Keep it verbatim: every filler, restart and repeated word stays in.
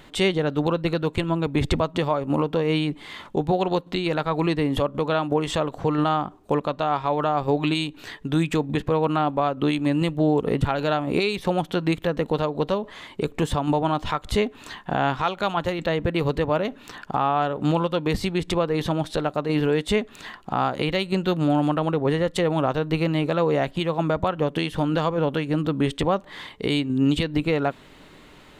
যেটা দুপুরের দিকে দক্ষিণবঙ্গে বৃষ্টিপাতটি হয় মূলত এই উপকূলবর্তী এলাকাগুলিতে চট্টগ্রাম, বরিশাল, খুলনা, কলকাতা, হাওড়া, হুগলি, দুই চব্বিশ পরগনা বা দুই মেদিনীপুর, এই ঝাড়গ্রাম, এই সমস্ত দিকটাতে কোথাও কোথাও একটু সম্ভাবনা থাকছে, হালকা মাঝারি টাইপেরই হতে পারে। আর মূলত বেশি বৃষ্টিপাত এই সমস্ত এলাকাতেই রয়েছে, এইটাই কিন্তু মোটামুটি বোঝা যাচ্ছে। এবং রাতের দিকে নিয়ে গেলে ওই একই রকম ব্যাপার, যতই সন্ধ্যা হবে ততই কিন্তু বৃষ্টিপাত এই নিচের দিকে এলাকা